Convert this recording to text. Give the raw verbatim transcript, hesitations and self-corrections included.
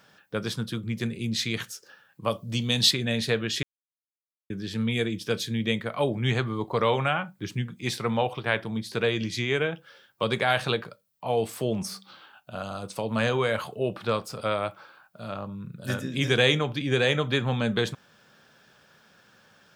Dat is natuurlijk niet een inzicht wat die mensen ineens hebben. Het is meer iets dat ze nu denken, oh, nu hebben we corona. Dus nu is er een mogelijkheid om iets te realiseren. Wat ik eigenlijk al vond. Uh, het valt me heel erg op dat uh, um, uh, dit, dit, iedereen, op de, iedereen op dit moment best